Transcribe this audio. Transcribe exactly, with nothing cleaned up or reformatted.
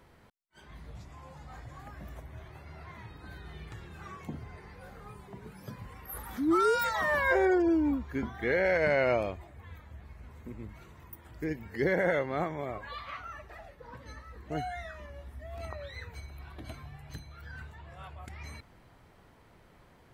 Good girl. Good girl, mama.